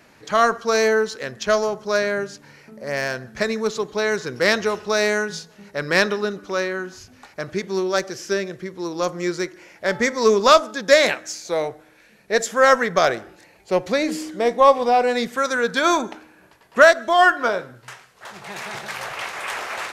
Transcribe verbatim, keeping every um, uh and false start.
guitar players and cello players and penny whistle players and banjo players and mandolin players and people who like to sing and people who love music and people who love to dance. So it's for everybody. So please make well, without any further ado, Greg Boardman.